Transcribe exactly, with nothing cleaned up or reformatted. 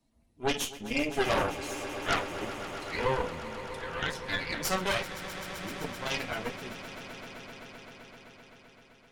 Which means it all about terror, terrorists, and someday you complain about it too.